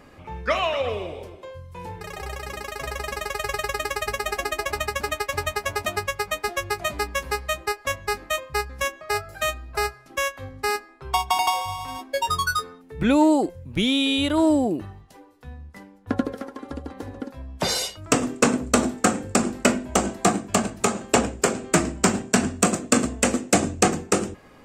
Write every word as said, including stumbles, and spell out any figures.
Go! Blue, biru.